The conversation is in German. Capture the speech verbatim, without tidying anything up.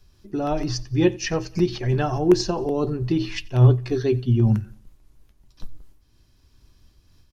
Puebla ist wirtschaftlich eine außerordentlich starke Region.